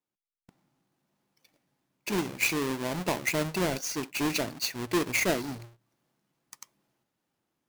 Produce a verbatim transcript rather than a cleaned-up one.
这也是王宝山第二次执掌球队的帅印。